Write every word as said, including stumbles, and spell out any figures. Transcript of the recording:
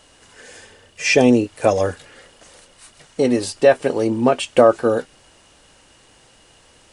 shiny color. It is definitely much darker